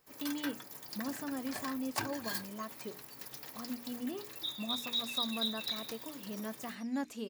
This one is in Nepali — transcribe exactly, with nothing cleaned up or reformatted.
तिमी मसँग रिसाउने छौ भन्ने लाग्थ्यो अनि तिमीले मसँग सम्बन्ध काटेको हेर्न चाहन्न थिए।